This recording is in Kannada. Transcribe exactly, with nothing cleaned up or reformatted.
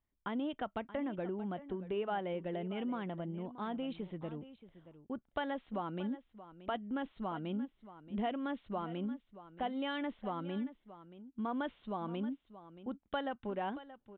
ಅನೇಕ ಪಟ್ಟಣಗಳು ಮತ್ತು ದೇವಾಲಯಗಳ ನಿರ್ಮಾಣವನ್ನು ಆದೇಶಿಸಿದರು. ಉತ್ಪಲಸ್ವಾಮಿನ್, ಪದ್ಮಸ್ವಾಮಿನ್, ಧರ್ಮಸ್ವಾಮಿನ್, ಕಲ್ಯಾಣಸ್ವಾಮಿನ್, ಮಮಸ್ವಾಮಿನ್, ಉತ್ಪಲಪುರ,